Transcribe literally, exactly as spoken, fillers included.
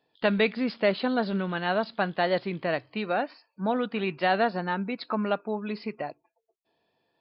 També existeixen les anomenades pantalles interactives, molt utilitzades en àmbits com la publicitat.